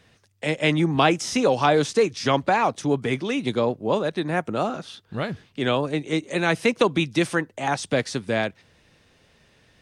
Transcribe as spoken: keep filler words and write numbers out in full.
And, and you might see Ohio State jump out to a big lead. You go, well, that didn't happen to us. Right. You know, and, and I think there'll be different aspects of that.